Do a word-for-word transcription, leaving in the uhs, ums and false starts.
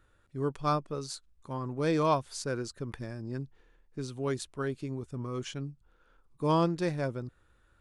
"Your papa's gone way off," said his companion, his voice breaking with emotion. "Gone to heaven."